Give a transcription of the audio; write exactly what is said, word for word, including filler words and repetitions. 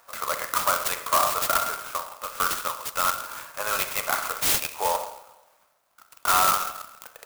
sort of like a cleansing process after the film, the first film was done. And then when he came back for the sequel, um,